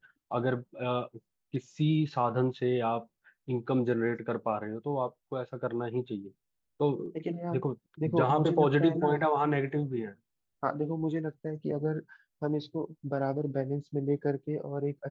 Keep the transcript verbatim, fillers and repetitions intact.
अगर अ, किसी साधन से आप इनकम जनरेट कर पा रहे हो तो आपको ऐसा करना ही चाहिए। तो लेकिन यार देखो, देखो जहाँ पे मुझे लगता है पॉजिटिव ना, पॉइंट है वहाँ नेगेटिव भी है। हाँ देखो मुझे लगता है कि अगर हम इसको बराबर बैलेंस में ले करके और एक